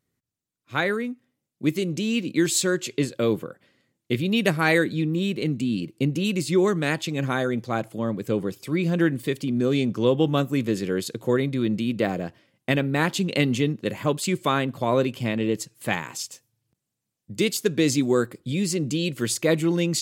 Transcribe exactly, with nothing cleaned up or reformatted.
Hiring? With Indeed, your search is over. If you need to hire, you need Indeed. Indeed is your matching and hiring platform with over three hundred fifty million global monthly visitors, according to Indeed data, and a matching engine that helps you find quality candidates fast. Ditch the busy work. Use Indeed for scheduling,